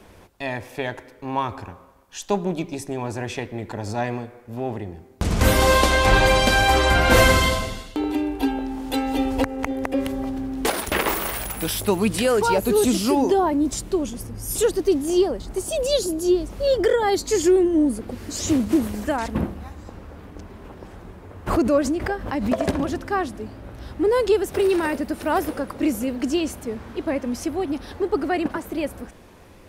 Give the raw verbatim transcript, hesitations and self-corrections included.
Эффект макро. Что будет, если возвращать микрозаймы вовремя? Да что вы делаете? Послушай, я тут сижу. Да, ничтожество. Все, что ты делаешь? Ты сидишь здесь и играешь чужую музыку. Еще и бездарно. Художника обидеть может каждый. Многие воспринимают эту фразу как призыв к действию. И поэтому сегодня мы поговорим о средствах